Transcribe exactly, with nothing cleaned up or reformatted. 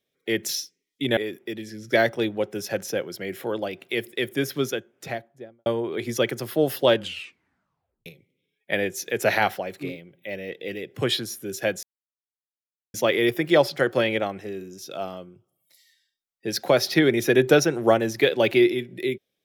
it's, you know, it, it is exactly what this headset was made for. Like, if if this was a tech demo, he's like, it's a full fledged game, and it's it's a Half-Life game, and it and it pushes this headset. It's like, I think he also tried playing it on his um his Quest two, and he said it doesn't run as good. Like it it, it